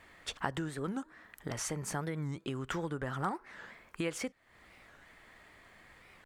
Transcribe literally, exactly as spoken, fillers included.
à deux zones, la Seine-Saint-Denis et autour de Berlin, et elle s'est